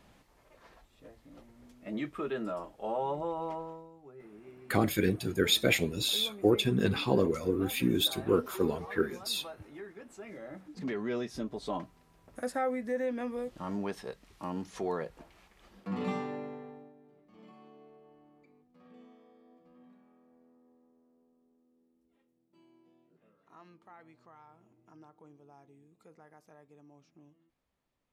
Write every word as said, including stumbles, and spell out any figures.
And you put in the always. Confident of their specialness, Orton and Hollowell refused to work for long periods. But you're a good singer. It's going to be a really simple song. That's how we did it, remember? I'm with it. I'm for it. I'm probably cry. I'm not going to lie to you, because like I said, I get emotional.